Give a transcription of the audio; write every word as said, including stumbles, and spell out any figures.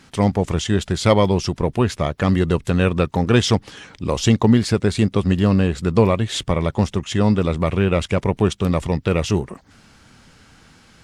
Trump ofreció este sábado su propuesta a cambio de obtener del Congreso los cinco mil setecientos millones de dólares para la construcción de las barreras que ha propuesto en la frontera sur.